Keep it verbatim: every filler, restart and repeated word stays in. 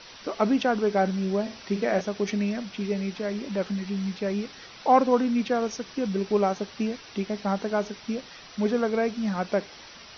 तो अभी चार्ट बेकार नहीं हुआ है, ठीक है, ऐसा कुछ नहीं है, चीज़ें नीचे आई है, डेफिनेटली नीचे आई है, और थोड़ी नीचे आ सकती है, बिल्कुल आ सकती है, ठीक है। कहाँ तक आ सकती है, मुझे लग रहा है कि यहाँ तक